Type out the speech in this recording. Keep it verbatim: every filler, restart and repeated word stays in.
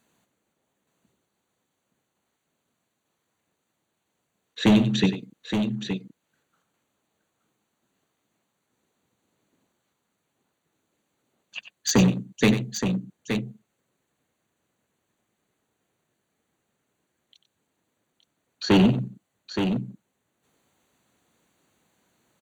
Sim, sim, sim, sim. Sim, sim, sim, sim. Sim, sim.